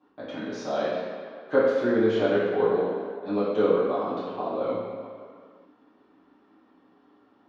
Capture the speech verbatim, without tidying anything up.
I turned aside, crept through the shattered portal, and looked over Bahamut Hollow.